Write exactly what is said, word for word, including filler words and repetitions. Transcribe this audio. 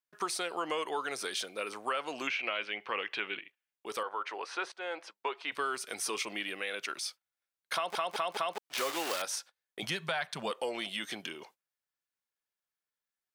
percent remote organization that is revolutionizing productivity with our virtual assistants, bookkeepers, and social media managers. Compound, compound, juggle less, and get back to what only you can do.